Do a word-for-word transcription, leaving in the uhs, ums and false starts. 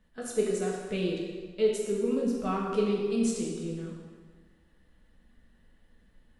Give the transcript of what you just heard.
That's because I've paid. It's the woman's bargaining instinct, you know.